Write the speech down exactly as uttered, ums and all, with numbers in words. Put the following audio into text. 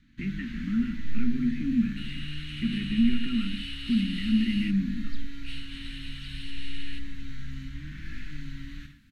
Esta es llamada Revolución Verde, que pretendió acabar con el hambre en el mundo.